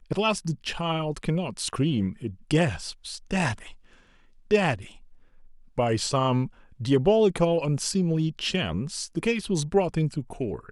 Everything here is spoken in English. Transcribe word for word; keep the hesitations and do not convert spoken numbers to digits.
At last the child cannot scream. It gasps, "Daddy, Daddy." By some diabolical unseemly chance, the case was brought into court.